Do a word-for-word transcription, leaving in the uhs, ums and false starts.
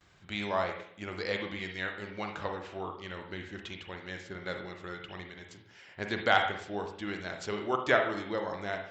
be like, you know, the egg would be in there in one color for, you know, maybe fifteen, twenty minutes, and another one for another twenty minutes, and, and then back and forth doing that. So it worked out really well on that.